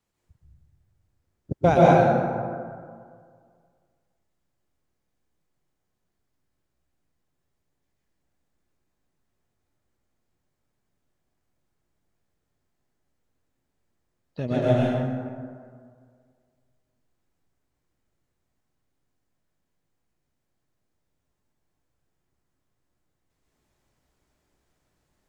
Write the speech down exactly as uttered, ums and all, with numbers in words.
فعلا. تمام.